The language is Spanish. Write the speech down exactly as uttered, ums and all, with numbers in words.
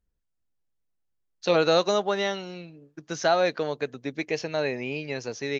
Sobre todo cuando ponían, tú sabes, como que tu típica escena de niños, así